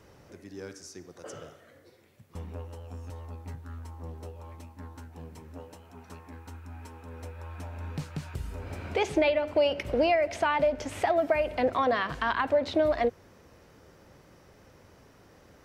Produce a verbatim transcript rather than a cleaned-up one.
the video to see what that's about. This NAIDOC Week, we are excited to celebrate and honour our Aboriginal and